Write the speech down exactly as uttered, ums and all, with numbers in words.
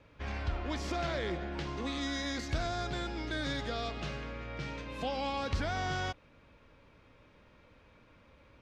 We say we stand in the gap for